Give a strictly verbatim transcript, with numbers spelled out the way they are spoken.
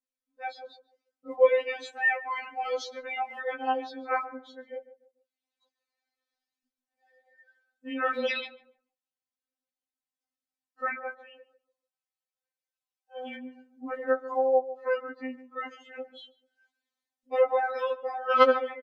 This is the way this standpoint was to be organized as others again. The early Trinity, and we are called Trinity Christians, but we're not already